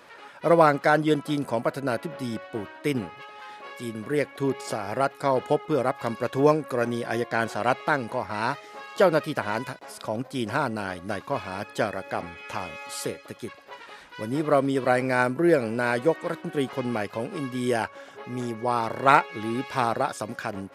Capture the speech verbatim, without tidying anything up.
ระหว่างการเยือนจีนของประธานาธิบดีปูตินจีนเรียกทูตสหรัฐเข้าพบเพื่อรับคำประท้วงกรณีอัยการสหรัฐตั้งข้อหาเจ้าหน้าที่ทหารของจีนห้านายในข้อหาจารกรรมทางเศรษฐกิจวันนี้เรามีรายงานเรื่องนายกรัฐมนตรีคนใหม่ของอินเดียมีวาระหรือภาระสำคัญ